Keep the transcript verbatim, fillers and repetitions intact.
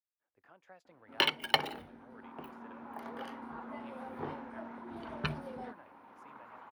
The contrasting reality of the minority makes it a majority. Overnight, it seemed I had